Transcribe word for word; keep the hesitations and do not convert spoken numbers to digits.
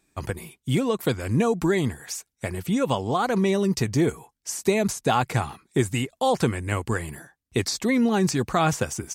Company. You look for the no-brainers. And if you have a lot of mailing to do, Stamps dot com is the ultimate no-brainer. It streamlines your processes